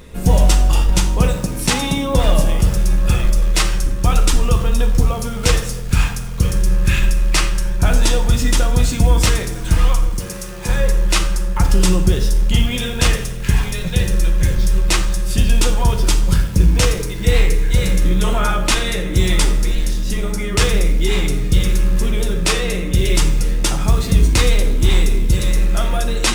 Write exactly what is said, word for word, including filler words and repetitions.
What a team was. About to pull up and then pull off his vest. I said, yo, bitch, she thought when she wants it. Hey, I told little bitch, give me the net. She just a vulture. The dead, yeah, yeah. You know how I play, yeah. She gon' get red, yeah. Put it in the bed, yeah. I hope she's scared, yeah. I'm about to eat